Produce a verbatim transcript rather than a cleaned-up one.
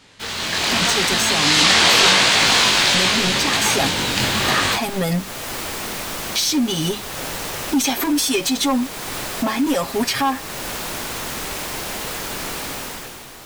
借着小明门铃炸响，打开门，是你，你在风雪之中，满脸胡茬。